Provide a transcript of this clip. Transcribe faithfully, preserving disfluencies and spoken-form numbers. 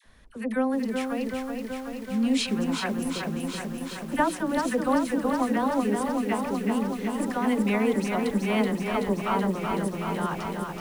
The girl in Detroit knew she was a heartless chick. Without so much as going through the formality of sending back a ring, has gone and married herself to a man and a couple of automobiles and a yacht.